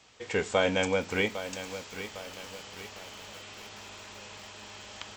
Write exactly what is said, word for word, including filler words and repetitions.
Victor five nine one three.